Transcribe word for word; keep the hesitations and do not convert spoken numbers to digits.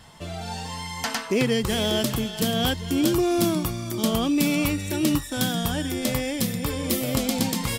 तेरे जाति जाति माँ हमें संसारे